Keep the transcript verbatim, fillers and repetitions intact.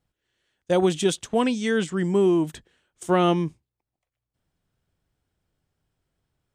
that was just twenty years removed from